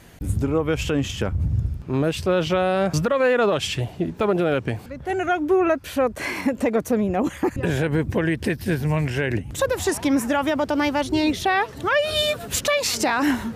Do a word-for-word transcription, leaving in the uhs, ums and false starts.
Zdrowia, szczęścia. Myślę, że zdrowia i radości i to będzie najlepiej. Ten rok był lepszy od tego, co minął. Żeby politycy zmądrzeli. Przede wszystkim zdrowia, bo to najważniejsze, no i szczęścia.